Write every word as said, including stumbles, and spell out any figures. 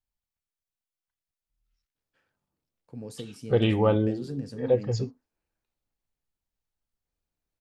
como Pero seiscientos mil igual pesos en ese era momento. casi,